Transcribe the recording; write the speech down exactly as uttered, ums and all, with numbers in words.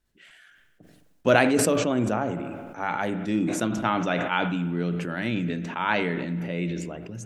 But I get social anxiety. I, I do. Sometimes like I be real drained and tired and Paige is like, let's